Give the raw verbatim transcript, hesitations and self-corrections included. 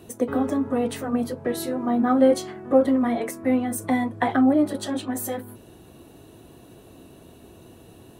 the golden bridge for me to pursue my knowledge, broaden my experience, and I am willing to challenge myself